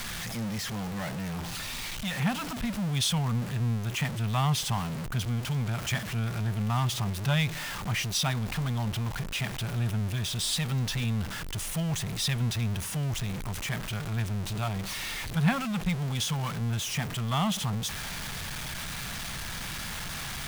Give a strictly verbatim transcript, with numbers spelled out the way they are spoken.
in this world right now. Yeah, how did the people we saw in, in the chapter last time, because we were talking about chapter eleven last time, today I should say we're coming on to look at chapter eleven verses seventeen to forty, seventeen to forty of chapter eleven today. But how did the people we saw in this chapter last time